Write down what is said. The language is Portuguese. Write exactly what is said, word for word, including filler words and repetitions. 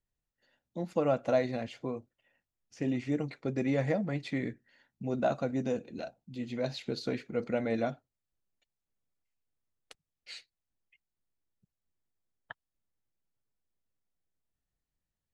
Não foram atrás, né? Tipo, se eles viram que poderia realmente mudar com a vida da- de diversas pessoas para para melhor.